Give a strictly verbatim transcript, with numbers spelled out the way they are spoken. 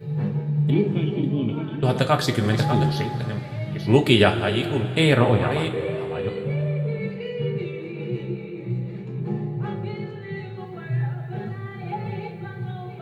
tuhatkaksikymmentäkuusi. Lukija Eero Ojala.